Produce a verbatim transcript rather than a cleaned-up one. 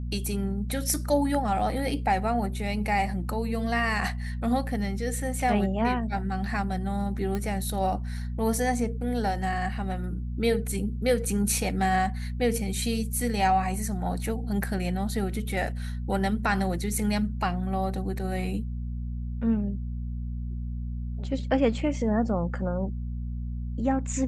已经就是够用了咯，因为一百万我觉得应该很够用啦。然后可能就剩下可我自己以呀、帮忙他们哦，比如讲说，如果是那些病人啊，他们没有金没有金钱嘛，没有钱去治疗啊，还是什么，就很可怜哦。所以我就觉得我能帮的我就尽量帮咯，对不对？嗯，就是而且确实那种可能要治